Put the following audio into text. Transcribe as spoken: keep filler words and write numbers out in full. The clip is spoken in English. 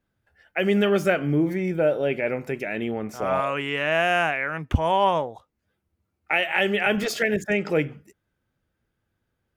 I mean, there was that movie that, like, I don't think anyone saw. Oh, yeah, Aaron Paul. I I mean, I'm just trying to think, like